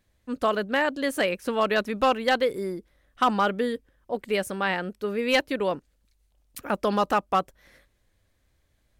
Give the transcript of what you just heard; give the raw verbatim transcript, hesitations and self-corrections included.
samtalet med Lisa Ek så var det ju att vi började i Hammarby och det som har hänt. Och vi vet ju då att de har tappat